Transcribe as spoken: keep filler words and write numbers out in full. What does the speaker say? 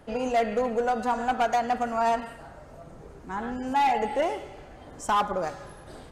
லட்டு குலாப் ஜாமுன்லாம் பார்த்தா என்ன பண்ணுவார்? நல்லா எடுத்து சாப்பிடுவார்.